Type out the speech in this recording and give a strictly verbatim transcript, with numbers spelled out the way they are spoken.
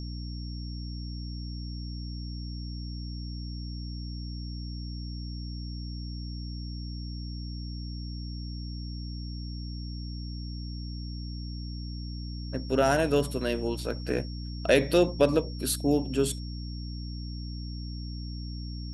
नहीं, पुराने दोस्त तो नहीं भूल सकते। एक तो मतलब स्कूल जो